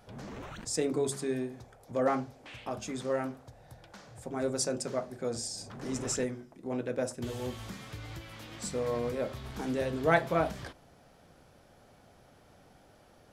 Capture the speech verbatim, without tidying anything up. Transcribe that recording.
Same goes to Varane. I'll choose Varane for my other centre-back because he's the same, one of the best in the world. So, yeah. And then right back,